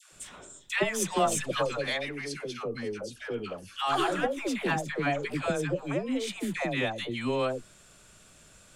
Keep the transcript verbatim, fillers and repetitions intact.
James wants to know that any research on me that's fair enough. Uh, I don't think she has to, mate, because when she found out that you're